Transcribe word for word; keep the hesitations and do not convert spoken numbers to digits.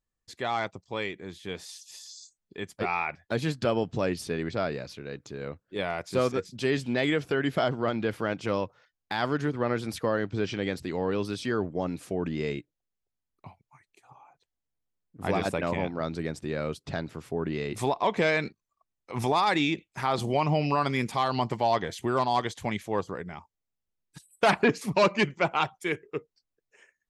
this guy at the plate is just, it's bad. It's just double play city. We saw it yesterday too. Yeah. It's so just, the it's... Jays negative thirty-five run differential, average with runners in scoring position against the Orioles this year, one forty-eight. Oh my God. Vlad, I just, I no can't. home runs against the O's, ten for forty-eight. Vla- okay. And Vladdy has one home run in the entire month of August. We're on August twenty-fourth right now. That is fucking bad, dude.